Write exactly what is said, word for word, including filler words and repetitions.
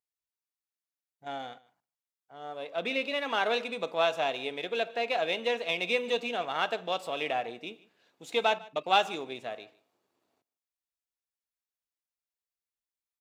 हाँ हाँ भाई, अभी लेकिन है ना मार्वल की भी बकवास आ रही है। मेरे को लगता है कि अवेंजर्स एंड गेम जो थी ना वहां तक बहुत सॉलिड आ रही थी, उसके बाद बकवास ही हो गई सारी।